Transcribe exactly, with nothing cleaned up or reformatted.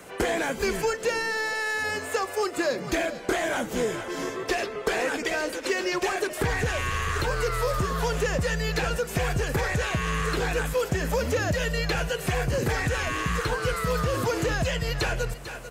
penalty. The Fontaine, the Fontaine. Get penalty. Get penalty. Because Jenny was it Fontaine. Fontaine, Fontaine, Fontaine. Jenny does it Fontaine. Fontaine, Fontaine, Fontaine. Jenny does it Fontaine. Fontaine, Fontaine, Fontaine. Jenny does it.